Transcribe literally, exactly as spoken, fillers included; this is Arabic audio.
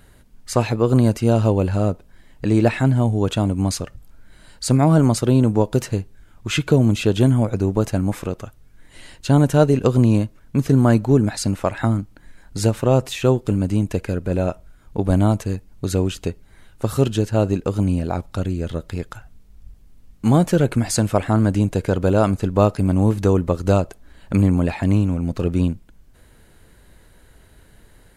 صاحب أغنية ياها والهاب اللي لحنها وهو كان بمصر. سمعوها المصريين بوقتها وشكوا من شجنها وعذوبتها المفرطة. كانت هذه الأغنية مثل ما يقول محسن فرحان زفرات شوق المدينة كربلاء وبناته وزوجته، فخرجت هذه الأغنية العبقرية الرقيقة. ما ترك محسن فرحان مدينة كربلاء مثل باقي من وفده لبغداد من الملحنين والمطربين.